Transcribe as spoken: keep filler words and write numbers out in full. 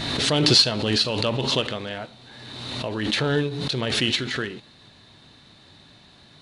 the front assembly, so I'll double click on that. I'll return to my feature tree.